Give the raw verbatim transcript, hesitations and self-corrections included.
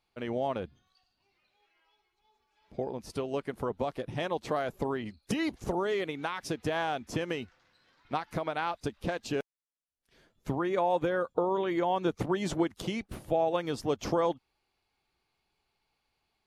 And he wanted. Portland still looking for a bucket. Henn will try a three. Deep three, and he knocks it down. Timme not coming out to catch it. Three all there early on. The threes would keep falling as Latrell